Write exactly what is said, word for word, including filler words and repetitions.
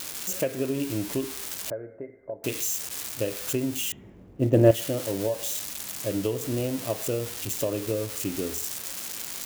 This category includes heritage orchids that clinch international awards and those named after historical figures.